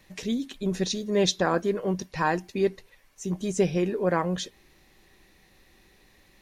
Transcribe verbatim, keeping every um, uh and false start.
Krieg in verschiedene Stadien unterteilt wird, sind diese hellorange.